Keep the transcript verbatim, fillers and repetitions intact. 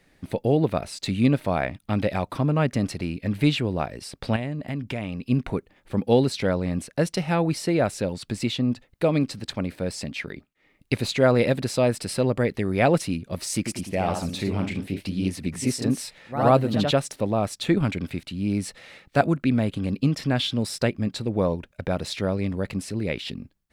For all of us to unify under our common identity and visualise, plan and gain input from all Australians as to how we see ourselves positioned going to the twenty-first century. If Australia ever decides to celebrate the reality of sixty thousand two hundred fifty years of existence, rather than just the last two hundred fifty years, that would be making an international statement to the world about Australian reconciliation.